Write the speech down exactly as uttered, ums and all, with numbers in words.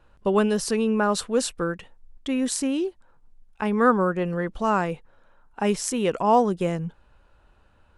But when the Singing Mouse whispered, "Do you see?" I murmured in reply, "I see it all again."